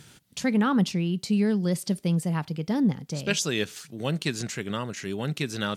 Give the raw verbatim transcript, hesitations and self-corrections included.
trigonometry to your list of things that have to get done that day. Especially if one kid's in trigonometry, one kid's in